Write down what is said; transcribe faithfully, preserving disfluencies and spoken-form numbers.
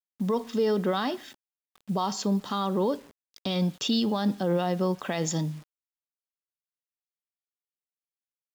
Brookvale Drive, Bah Soon Pah Road, and T one Arrival Crescent.